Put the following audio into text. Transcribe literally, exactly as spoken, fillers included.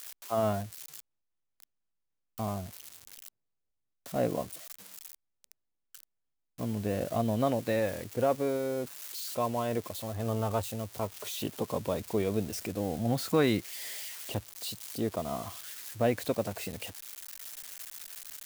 はい。はい。台湾。なので、あの、なので、グラブ捕まえるか、その辺の流しのタクシーとかバイクを呼ぶんですけど、ものすごいキャッチっていうかな、バイクとかタクシーのキャッ